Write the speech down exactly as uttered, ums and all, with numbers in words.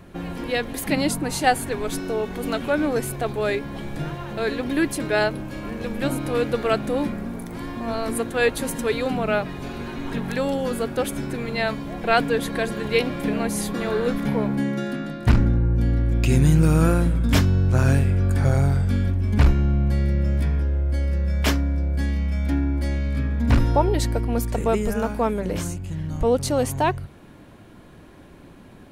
Я бесконечно счастлива, что познакомилась с тобой. Люблю тебя, люблю за твою доброту, за твое чувство юмора. Люблю за то, что ты меня радуешь каждый день, приносишь мне улыбку. Give me love like her. Помнишь, как мы с тобой познакомились? Получилось так,